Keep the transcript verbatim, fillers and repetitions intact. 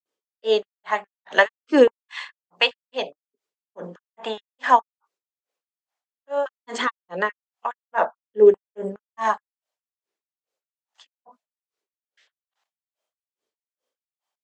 เอนทาง แล้วคือไปเห็นผลดีที่เขา เออ ในฉากนั้นน่ะ ก็แบบลุ้น ลุ้นมาก คิดว่า